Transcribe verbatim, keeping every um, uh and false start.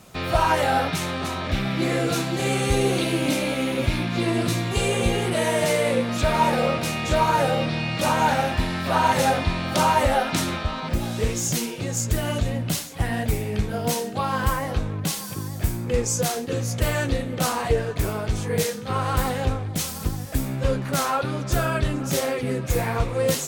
Fire, you need, you need a trial, trial, fire, fire, fire. They see you standing and in a while, misunderstanding by a country mile. The crowd will turn and tear you down with